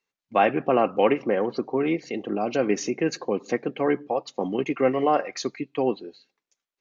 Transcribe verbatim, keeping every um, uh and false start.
Bulbipallar bodies may also coalesce into larger vesicles called secretory pods for multigranular exocytosis.